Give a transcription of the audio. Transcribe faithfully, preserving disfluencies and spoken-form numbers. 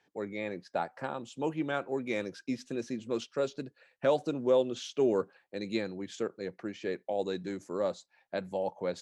organics dot com. Smoky Mountain Organics, East Tennessee's most trusted health and wellness store. And again, we certainly appreciate all they do for us at VolQuest